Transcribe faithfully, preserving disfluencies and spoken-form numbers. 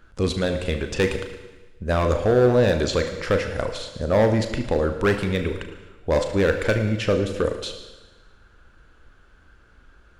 Those men came to take it. Now the whole land is like a treasure house, and all these people are breaking into it, whilst we are cutting each other's throats.